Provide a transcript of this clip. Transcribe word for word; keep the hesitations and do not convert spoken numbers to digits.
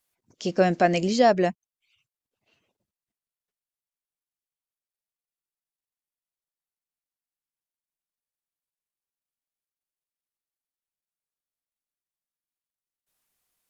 qui est quand même pas négligeable.